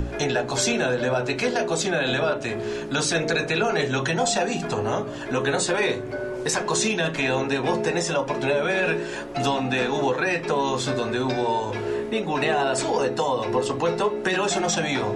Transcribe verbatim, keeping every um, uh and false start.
en la cocina del debate. ¿Qué es la cocina del debate? Los entretelones, lo que no se ha visto, ¿no? Lo que no se ve. Esa cocina que donde vos tenés la oportunidad de ver, donde hubo retos, donde hubo ninguneadas, hubo de todo, por supuesto, pero eso no se vio.